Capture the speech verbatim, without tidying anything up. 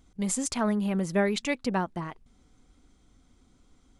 Missus Tellingham is very strict about that.